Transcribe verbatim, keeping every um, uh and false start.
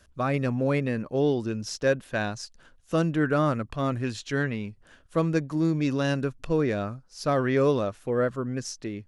Wainamoinen, old and steadfast, thundered on upon his journey from the gloomy land of Pohja, Sariola forever misty,